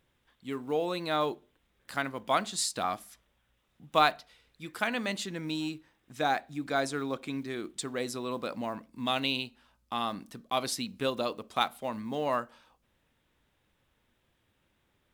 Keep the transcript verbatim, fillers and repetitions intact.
you're rolling out kind of a bunch of stuff, but you kind of mentioned to me that you guys are looking to to raise a little bit more money, um, to obviously build out the platform more.